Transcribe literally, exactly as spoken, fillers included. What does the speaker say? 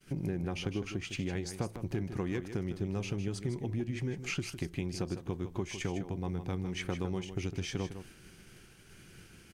naszego chrześcijaństwa. Tym projektem i tym naszym wnioskiem objęliśmy wszystkie pięć zabytkowych kościołów, bo mamy pełną świadomość, że te środki